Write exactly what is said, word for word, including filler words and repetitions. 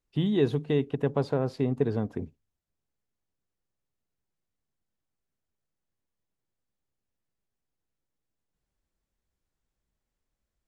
Sí, ¿y eso qué, qué te ha pasado así de interesante?